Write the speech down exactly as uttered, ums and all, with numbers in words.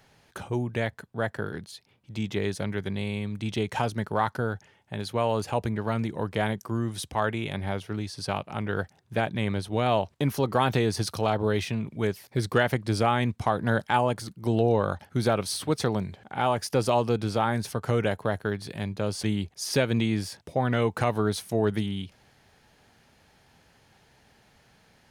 Codec Records. He D Js under the name D J Cosmic Rocker, and as well as helping to run the Organic Grooves party, and has releases out under that name as well. In Flagrante is his collaboration with his graphic design partner Alex Glore, who's out of Switzerland. Alex does all the designs for Codec Records and does the seventies porno covers for the